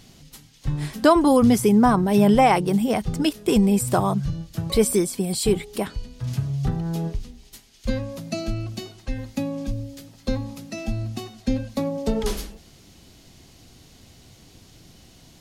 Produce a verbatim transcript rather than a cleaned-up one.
De bor med sin mamma i en lägenhet mitt inne i stan, precis vid en kyrka.